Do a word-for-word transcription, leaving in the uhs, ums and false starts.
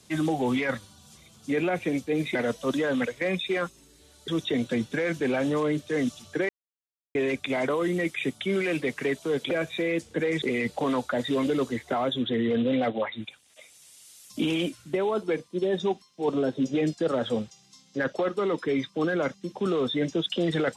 mismo gobierno, y es la sentencia declaratoria de emergencia ochenta y tres del año veinte veintitrés, que declaró inexequible el decreto de clase tres eh, con ocasión de lo que estaba sucediendo en La Guajira. Y debo advertir eso por la siguiente razón. De acuerdo a lo que dispone el artículo doscientos quince de la